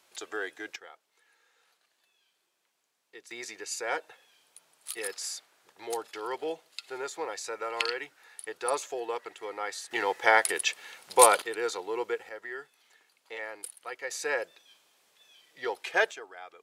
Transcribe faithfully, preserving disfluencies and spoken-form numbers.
It's a very good trap. It's easy to set. It's more durable than this one. I said that already. It does fold up into a nice, you know, package, but it is a little bit heavier. And like I said, you'll catch a rabbit